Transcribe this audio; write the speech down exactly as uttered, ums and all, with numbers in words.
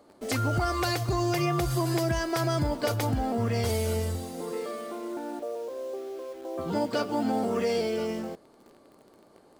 Tikumwamba kuri mupumura mama mukapumure mukapumure